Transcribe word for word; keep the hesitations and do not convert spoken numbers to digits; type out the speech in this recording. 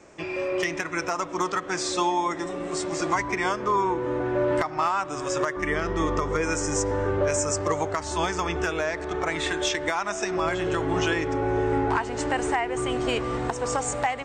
que é interpretada por outra pessoa, que você vai criando camadas, você vai criando talvez esses, essas provocações ao intelecto para chegar nessa imagem de algum jeito. A gente percebe assim que as pessoas pedem